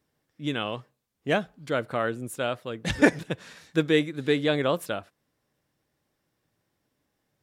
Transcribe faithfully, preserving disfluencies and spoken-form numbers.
you know, yeah, drive cars and stuff, like the, the, the big, the big young adult stuff.